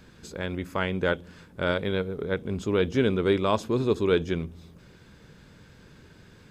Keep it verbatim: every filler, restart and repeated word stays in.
And we find that uh, in, a, in Surah Jinn, in the very last verses of Surah Jinn,